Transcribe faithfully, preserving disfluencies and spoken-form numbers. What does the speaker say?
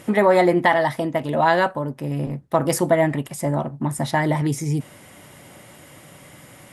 Siempre voy a alentar a la gente a que lo haga porque, porque es súper enriquecedor, más allá de las vicisitudes